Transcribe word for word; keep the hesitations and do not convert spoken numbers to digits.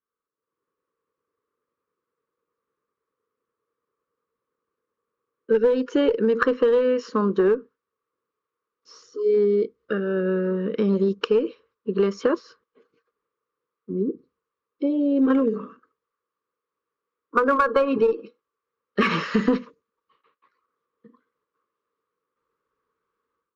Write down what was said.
La vérité, mes préférés sont deux. C'est, heu, Enrique Iglesias. Oui. Et Maluma. Maluma Baby.